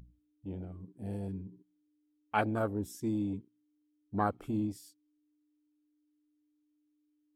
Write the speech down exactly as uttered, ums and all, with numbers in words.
you know, and I never see my peace